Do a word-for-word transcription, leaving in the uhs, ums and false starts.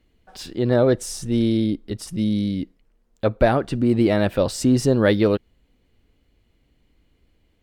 You know, it's the it's the about to be the N F L season, regular